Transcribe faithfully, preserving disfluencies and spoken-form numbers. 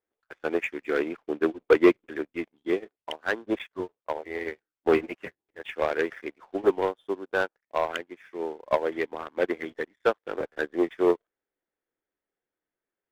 اصلا شجاعی خونده بود با یک ملودی دیگه. آهنگش رو آقای معینی که از شاعرای خیلی خوب ما سرودن، آهنگش رو آقای محمد حیدری ساختن و تزیینش رو